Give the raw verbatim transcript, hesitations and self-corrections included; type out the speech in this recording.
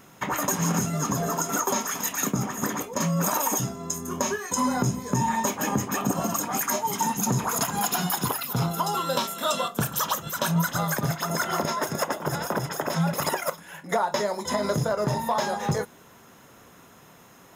Goddamn, we came to set it on fire. If